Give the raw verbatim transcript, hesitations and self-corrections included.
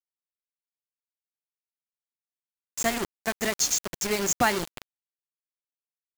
салют как дрочить чтобы тебя не спалили?